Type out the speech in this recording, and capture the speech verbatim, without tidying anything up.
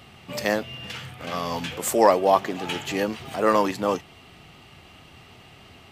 tent um, before I walk into the gym. I don't always know